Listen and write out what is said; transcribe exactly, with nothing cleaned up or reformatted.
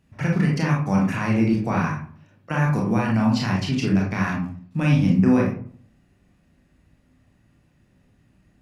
พระพุทธเจ้าก่อนใครเลยดีกว่าปรากฏว่าน้องชายชื่อจุลกานไม่เห็นด้วย